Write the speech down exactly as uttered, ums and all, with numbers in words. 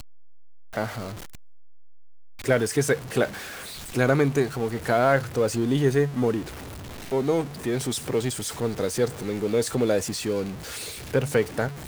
Ajá. Claro, es que se- cla- claramente como que cada acto así eligiese morir o no tiene sus pros y sus contras, ¿cierto? Ninguno es como la decisión perfecta.